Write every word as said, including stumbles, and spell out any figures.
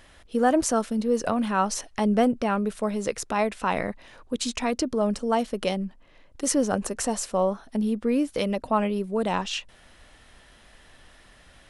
He let himself into his own house and bent down before his expired fire, which he tried to blow into life again. This was unsuccessful, and he breathed in a quantity of wood ash.